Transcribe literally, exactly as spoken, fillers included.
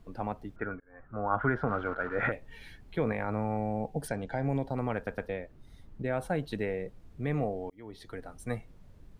溜まっていってるんでね、もう溢れそうな状態で、今日ね、あのー、奥さんに買い物頼まれてて、で、朝一でメモを用意してくれたんですね。